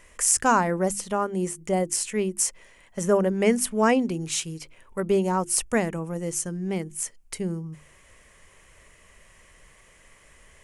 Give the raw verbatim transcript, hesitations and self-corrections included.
sky rested on these dead streets, as though an immense winding sheet were being outspread over this immense tomb.